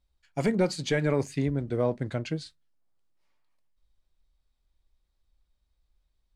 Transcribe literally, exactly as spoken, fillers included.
I think that's a general theme in developing countries.